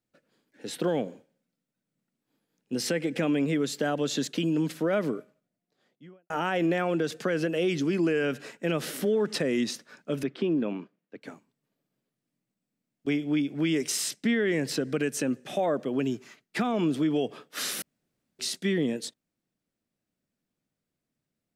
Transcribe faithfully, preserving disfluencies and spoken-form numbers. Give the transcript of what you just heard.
his throne. In the second coming, he will establish his kingdom forever. You and I, now in this present age, we live in a foretaste of the kingdom to come. We, we, we experience it, but it's in part. But when he comes, we will experience